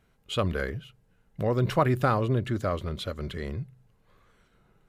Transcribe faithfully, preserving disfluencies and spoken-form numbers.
some days, more than twenty thousand in two thousand seventeen.